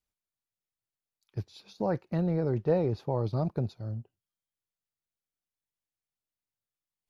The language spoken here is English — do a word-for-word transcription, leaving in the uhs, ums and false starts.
It's just like any other day as far as I'm concerned.